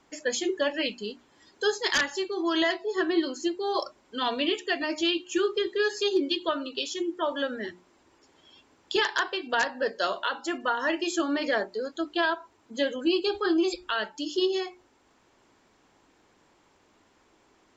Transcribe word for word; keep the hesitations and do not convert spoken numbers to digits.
Discussion कर रही थी तो उसने आरसी को बोला कि हमें लूसी को नॉमिनेट करना चाहिए। क्यों? क्योंकि उससे हिंदी कम्युनिकेशन प्रॉब्लम है। क्या आप एक बात बताओ, आप जब बाहर के शो में जाते हो तो क्या आप जरूरी है कि आपको इंग्लिश आती ही है?